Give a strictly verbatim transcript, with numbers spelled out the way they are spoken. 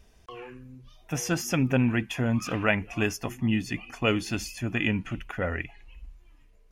The system then returns a ranked list of music closest to the input query.